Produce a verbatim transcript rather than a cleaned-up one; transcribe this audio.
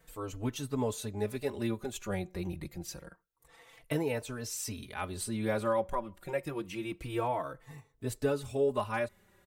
which is the most significant legal constraint they need to consider. And the answer is C. Obviously, you guys are all probably connected with G D P R. This does hold the highest